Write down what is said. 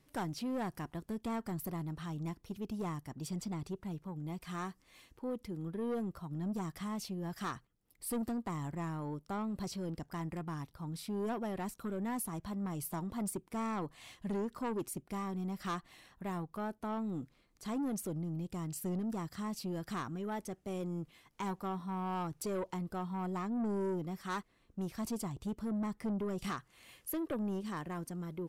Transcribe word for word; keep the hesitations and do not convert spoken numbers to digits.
ก่อนเชื่อกับดร.แก้วกังสดาลอำไพนักพิษวิทยากับดิฉันชนาทิพย์ไพรพงศ์นะคะพูดถึงเรื่องของน้ำยาฆ่าเชื้อค่ะซึ่งตั้งแต่เราต้องเผชิญกับการระบาดของเชื้อไวรัสโคโรนาสายพันธุ์ใหม่สองพันสิบเก้าหรือโควิด สิบเก้า เนี่ยนะคะเราก็ต้องใช้เงินส่วนหนึ่งในการซื้อน้ำยาฆ่าเชื้อค่ะไม่ว่าจะเป็นแอลกอฮอล์เจลแอลกอฮอล์ล้างมือนะคะมีค่าใช้จ่ายที่เพิ่มมากขึ้นด้วยค่ะซึ่งตรงนี้ค่ะเราจะมาดู